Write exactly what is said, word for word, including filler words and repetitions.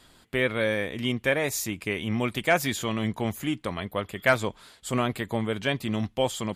per gli interessi che in molti casi sono in conflitto, ma in qualche caso sono anche convergenti, non possono